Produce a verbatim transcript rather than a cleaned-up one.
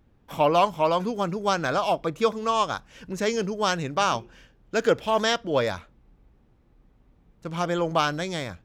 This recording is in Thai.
ขอร้องขอร้องทุกวันทุกวันน่ะแล้วออกไปเที่ยวข้างนอกอ่ะมึงใช้เงินทุกวันเห็นเปล่าแล้วเกิดพ่อแม่ป่วยอ่ะจะพาไปโรงพยาบาลได้ไงอ่ะ